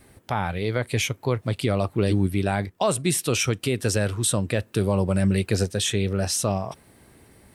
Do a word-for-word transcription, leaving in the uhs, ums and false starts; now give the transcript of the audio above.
pár évek, és akkor majd kialakul egy új világ. Az biztos, hogy kétezer-huszonkettő valóban emlékezetes év lesz a